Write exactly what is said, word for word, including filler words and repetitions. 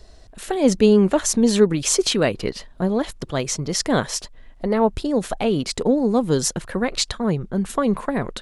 Affairs being thus miserably situated, I left the place in disgust, and now appeal for aid to all lovers of correct time and fine kraut.